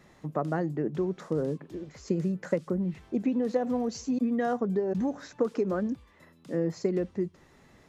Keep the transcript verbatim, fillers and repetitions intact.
Pas mal de, d'autres euh, séries très connues. Et puis nous avons aussi une heure de bourse Pokémon. Euh, c'est le petit